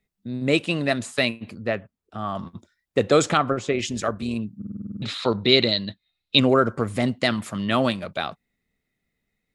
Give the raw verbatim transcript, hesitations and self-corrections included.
making them think that um, that those conversations are being forbidden in order to prevent them from knowing about